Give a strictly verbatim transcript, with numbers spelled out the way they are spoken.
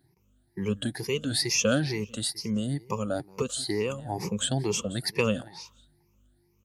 Le degré de séchage est estimé par la potière en fonction de son expérience.